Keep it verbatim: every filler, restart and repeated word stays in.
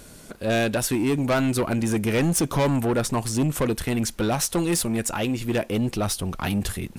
äh, dass wir irgendwann so an diese Grenze kommen, wo das noch sinnvolle Trainingsbelastung ist und jetzt eigentlich wieder Entlastung eintreten